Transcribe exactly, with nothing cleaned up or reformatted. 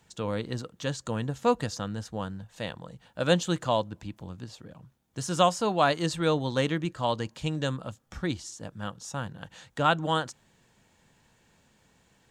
story is just going to focus on this one family, eventually called the people of Israel. This is also why Israel will later be called a kingdom of priests at Mount Sinai. God wants